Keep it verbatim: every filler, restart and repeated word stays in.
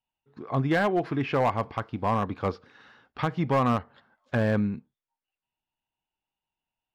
on the artwork for this show, I have Packie Bonner because Packie Bonner, um,